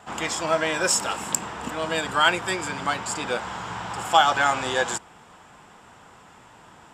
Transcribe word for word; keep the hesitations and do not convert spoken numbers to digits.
in case you don't have any of this stuff. If you don't have any of the grinding things, then you might just need to, to file down the edges.